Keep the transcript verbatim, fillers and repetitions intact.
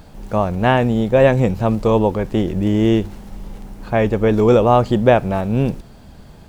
ก่อนหน้านี้ก็ยังเห็นทำตัวปกติดีใครจะไปรู้หรือว่าเขาคิดแบบนั้น